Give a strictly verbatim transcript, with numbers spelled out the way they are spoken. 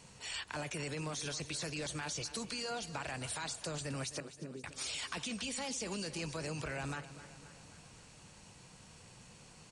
a la que debemos los episodios más estúpidos barra nefastos de nuestra historia. Aquí empieza el segundo tiempo de un programa